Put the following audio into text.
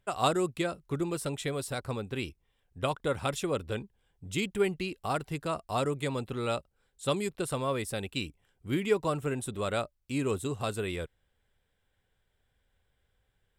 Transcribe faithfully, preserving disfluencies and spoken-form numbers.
ఆరోగ్య, కుటుంబ సంక్షేమ శాఖ మంత్రి డాక్టర్ హర్షవర్ధన్ జీ ట్వంటీ ఆర్థిక, ఆరోగ్య మంత్రుల సంయుక్త సమావేశానికి వీడియో కాన్ఫరెన్సు ద్వారా ఈరోజు హాజరయ్యారు.